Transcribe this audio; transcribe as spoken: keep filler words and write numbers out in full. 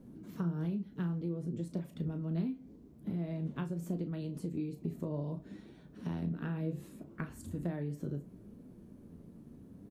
fine and he wasn't just after my money. Um, as I've said in my interviews before, um, I've asked for various other